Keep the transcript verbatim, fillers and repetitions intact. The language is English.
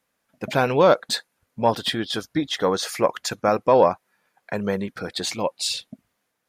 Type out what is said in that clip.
The plan worked; multitudes of beachgoers flocked to Balboa, and many purchased lots.